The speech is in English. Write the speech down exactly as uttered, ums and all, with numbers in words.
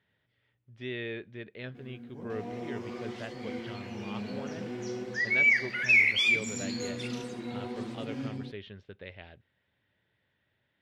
Did did Anthony Cooper appear because that's what John Locke wanted? And that's the kind of the feel that I get uh, from other conversations that they had.